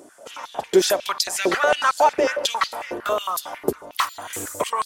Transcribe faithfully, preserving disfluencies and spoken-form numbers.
tushapoteza wana kwa betu uh.